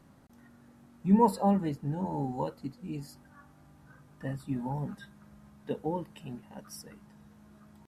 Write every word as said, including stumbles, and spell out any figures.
You must always know what it is that you want, the old king had said.